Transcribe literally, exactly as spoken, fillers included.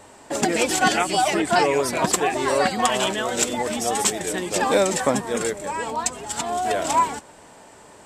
You mind emailing me? Yeah, that's fine.